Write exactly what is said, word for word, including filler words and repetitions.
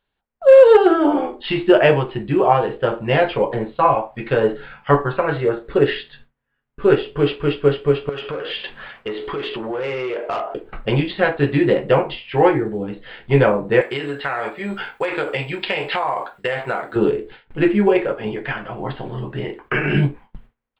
she's still able to do all that stuff natural and soft because her persona is pushed, pushed, push, push, push, push, push, pushed. It's pushed way up, and you just have to do that. Don't destroy your voice. You know, there is a time if you wake up and you can't talk, that's not good. But if you wake up and you're kind of hoarse a little bit,